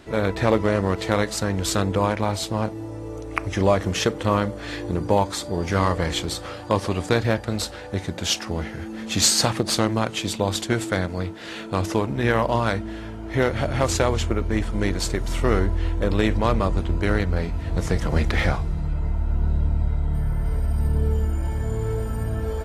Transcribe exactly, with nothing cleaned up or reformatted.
a telegram or a telex saying your son died last night? Would you like him shipped home in a box or a jar of ashes? I thought if that happens, it could destroy her. She's suffered so much, she's lost her family. And I thought, here I, here, how selfish would it be for me to step through and leave my mother to bury me and think I went to hell?